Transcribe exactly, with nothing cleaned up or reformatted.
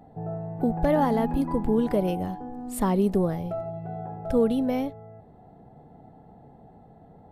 ऊपर वाला भी कबूल करेगा सारी दुआएं। थोड़ी मैं